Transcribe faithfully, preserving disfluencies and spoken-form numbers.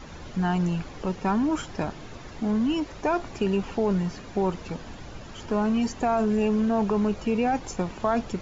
на них, потому что у них так телефон испортил, что они стали много матеряться, факи